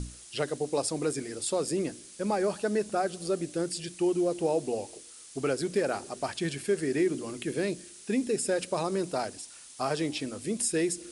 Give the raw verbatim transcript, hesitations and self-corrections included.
já que a população brasileira sozinha é maior que a metade dos habitantes de todo o atual bloco. O Brasil terá, a partir de fevereiro do ano que vem, trinta e sete parlamentares, a Argentina vinte e seis,